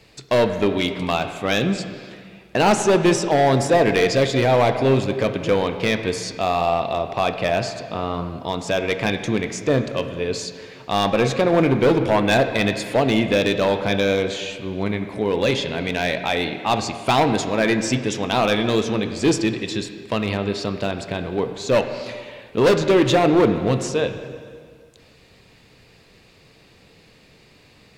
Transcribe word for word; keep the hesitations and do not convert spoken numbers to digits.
of the week, my friends. And I said this on Saturday. It's actually how I closed the Cup of Joe on Campus uh, uh, podcast um, on Saturday, kind of to an extent of this. Uh, but I just kind of wanted to build upon that, and it's funny that it all kind of sh- went in correlation. I mean, I, I obviously found this one. I didn't seek this one out. I didn't know this one existed. It's just funny how this sometimes kind of works. So, the legendary John Wooden once said,